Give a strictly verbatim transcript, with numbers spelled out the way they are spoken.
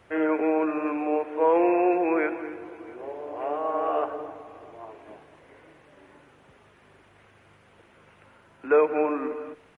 له